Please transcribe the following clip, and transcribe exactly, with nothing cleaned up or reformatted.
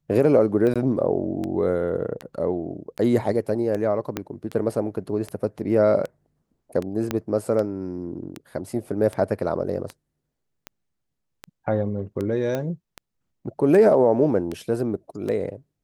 غير الالجوريزم او او اي حاجه تانية ليها علاقه بالكمبيوتر مثلا ممكن تكون استفدت بيها كبنسبه مثلا خمسين في المية في حياتك العمليه مثلا. حاجة من الكلية يعني؟ من الكليه او عموما، مش لازم من الكليه يعني.